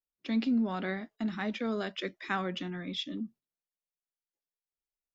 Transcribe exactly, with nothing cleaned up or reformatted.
drinking water, and hydroelectric power generation.